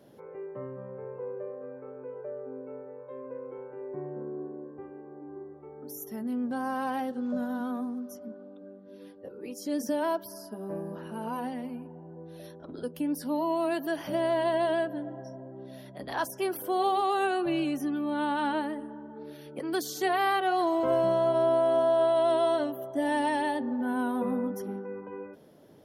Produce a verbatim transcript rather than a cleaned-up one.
I'm standing by the mountain that reaches up so high. I'm looking toward the heavens and asking for a reason why. In the shadow of that mountain,